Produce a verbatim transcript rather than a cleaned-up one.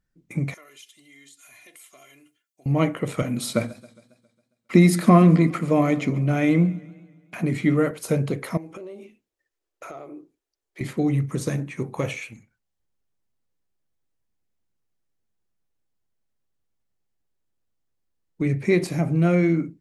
encouraged to use a headphone or microphone set. Please kindly provide your name, and if you represent a company, um, before you present your question. We appear to have no